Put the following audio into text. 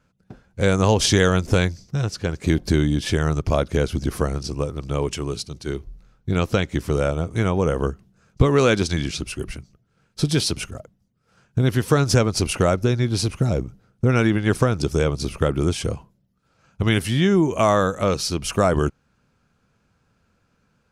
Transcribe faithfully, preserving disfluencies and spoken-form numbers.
And the whole sharing thing, that's kind of cute, too. You sharing the podcast with your friends and letting them know what you're listening to. You know, thank you for that. You know, whatever. But really, I just need your subscription. So just subscribe. And if your friends haven't subscribed, they need to subscribe. They're not even your friends if they haven't subscribed to this show. I mean, if you are a subscriber,